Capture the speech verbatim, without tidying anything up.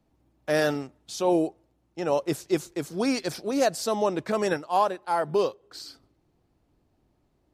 And so, you know, if if if we if we had someone to come in and audit our books,